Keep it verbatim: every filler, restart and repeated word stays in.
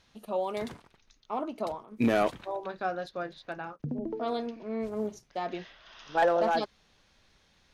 Co-owner? I want to be co-owner. No. Oh my god, that's why I just got out. Merlin, mm, I'm gonna stab you. Right on.